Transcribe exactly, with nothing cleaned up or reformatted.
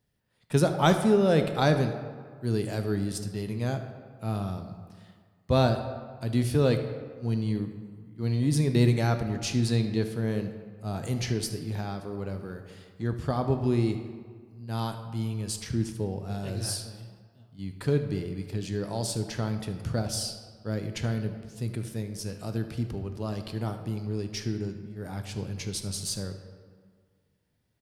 Because I feel like I haven't really ever used a dating app, um, but I do feel like when you when you're using a dating app and you're choosing different uh, interests that you have or whatever, you're probably not being as truthful as exactly. you could be, because you're also trying to impress, right? You're trying to think of things that other people would like. You're not being really true to your actual interests necessarily.